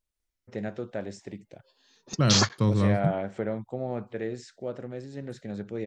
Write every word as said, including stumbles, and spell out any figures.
cuarentena total estricta. Claro, O todos lados, ¿no? sea, fueron como tres, cuatro meses en los que no se podía